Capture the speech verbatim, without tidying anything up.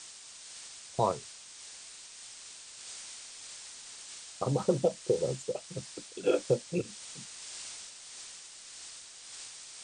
はい。甘納豆なんですか？